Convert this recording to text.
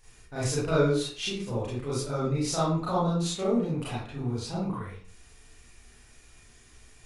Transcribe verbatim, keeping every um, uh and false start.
I suppose she thought it was only some common strolling cat who was hungry.